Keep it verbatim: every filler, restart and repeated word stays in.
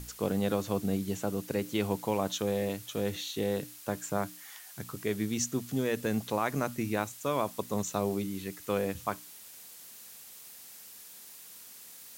skôr nerozhodne, ide sa do tretieho kola, čo je, čo ešte tak sa ako keby vystupňuje ten tlak na tých jazdcov a potom sa uvidí, že kto je fakt